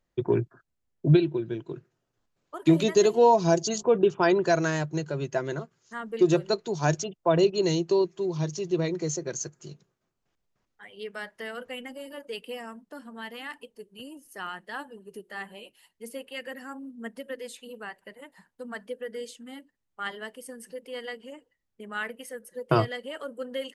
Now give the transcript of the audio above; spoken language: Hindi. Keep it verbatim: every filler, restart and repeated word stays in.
बिल्कुल बिल्कुल बिल्कुल। और कहीं क्योंकि ना तेरे को कहीं। हर चीज को डिफाइन करना है अपने कविता में ना। हाँ तो जब बिल्कुल। तक तू हर चीज पढ़ेगी नहीं तो तू हर चीज डिफाइन कैसे कर सकती है। हाँ, ये बात तो है। और कहीं ना कहीं अगर देखें हम तो हमारे यहाँ इतनी ज्यादा विविधता है। जैसे कि अगर हम मध्य प्रदेश की ही बात करें तो मध्य प्रदेश में मालवा की संस्कृति अलग है, निमाड़ की संस्कृति हाँ अलग है और बुंदेल